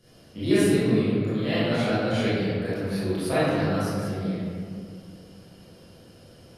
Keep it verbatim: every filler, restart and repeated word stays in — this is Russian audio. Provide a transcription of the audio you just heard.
Если мы поменяем наше отношение к этому всему, то станет для нас это сильнее.